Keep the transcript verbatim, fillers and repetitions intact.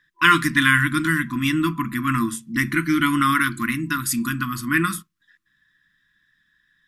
Ah, no, que te la recontra recomiendo porque, bueno, de- creo que dura una hora cuarenta o cincuenta más o menos.